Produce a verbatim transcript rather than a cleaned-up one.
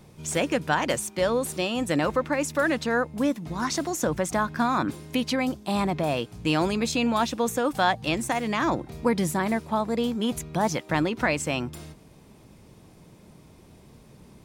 Say goodbye to spills, stains, and overpriced furniture with washable sofas dot com. Featuring Anabay, the only machine washable sofa inside and out, where designer quality meets budget-friendly pricing.